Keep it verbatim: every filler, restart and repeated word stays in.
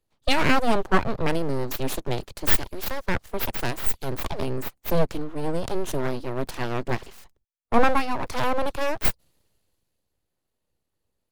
Here are the important money moves you should make to set yourself up for success and savings so you can really enjoy your retired life. Remember your retirement accounts?